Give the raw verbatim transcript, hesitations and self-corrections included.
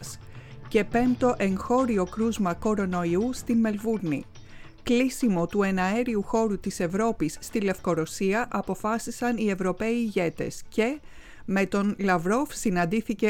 και πέμπτο εγχώριο κρούσμα κορονοϊού στην Μελβούρνη. Κλείσιμο του εναέριου χώρου της Ευρώπης στη Λευκορωσία αποφάσισαν οι Ευρωπαίοι ηγέτες και με τον Λαυρόφ συναντήθηκε